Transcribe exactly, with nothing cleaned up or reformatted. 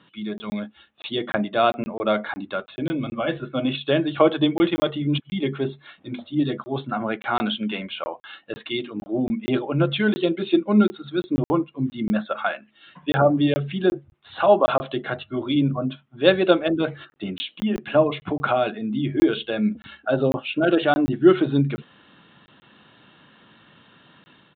Spiele-Dschungel. Vier Kandidaten oder Kandidatinnen, man weiß es noch nicht, stellen sich heute dem ultimativen Spielequiz im Stil der großen amerikanischen Gameshow. Es geht um Ruhm, Ehre und natürlich ein bisschen unnützes Wissen rund um die Messehallen. Wir haben wieder viele zauberhafte Kategorien und wer wird am Ende den Spielplausch-Pokal in die Höhe stemmen? Also schnallt euch an, die Würfel sind gefallen.